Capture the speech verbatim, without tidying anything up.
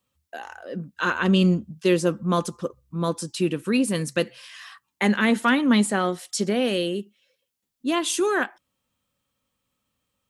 uh, I mean, there's a multiple multitude of reasons, but, and I find myself today, yeah, sure.